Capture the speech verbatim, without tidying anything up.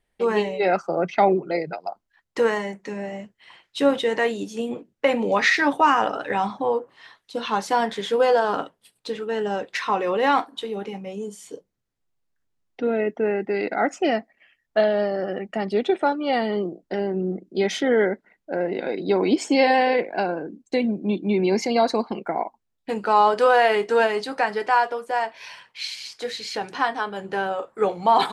音对。乐和跳舞类的了。对对，就觉得已经被模式化了，然后就好像只是为了就是为了炒流量，就有点没意思。对对对，而且，呃，感觉这方面，嗯，也是，呃，有有一些，呃，对女女明星要求很高。很高，对对，就感觉大家都在，就是审判他们的容貌。